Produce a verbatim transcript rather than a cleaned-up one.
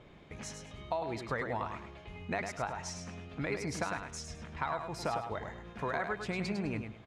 Always great wine. Next class. Amazing science. Powerful software. Forever changing the